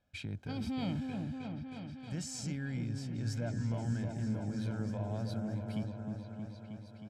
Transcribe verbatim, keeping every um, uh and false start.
Appreciate those. Mm-hmm. This series is that moment in The Wizard of Oz when they peek